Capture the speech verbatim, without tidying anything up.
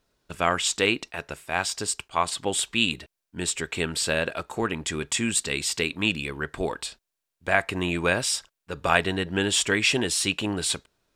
of our state at the fastest possible speed, Mister Kim said, according to a Tuesday state media report. Back in the U S, the Biden administration is seeking the Supreme